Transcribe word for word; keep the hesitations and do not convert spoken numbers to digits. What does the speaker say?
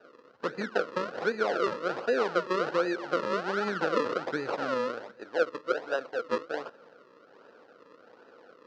But people figure out it was fair because they don't even need to listen to peace anymore. It was the presidential people.